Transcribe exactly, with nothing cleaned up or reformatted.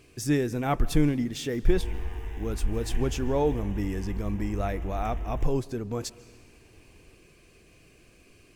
this is an opportunity to shape history. What's what's what's your role gonna be? Is it gonna be like, well, I, I posted a bunch of